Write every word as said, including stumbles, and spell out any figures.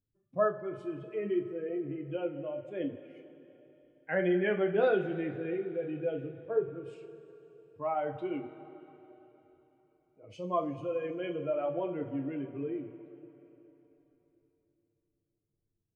purposes anything he does not finish. And he never does anything that he doesn't purpose prior to. Now, some of you said amen to that. I wonder if you really believe it.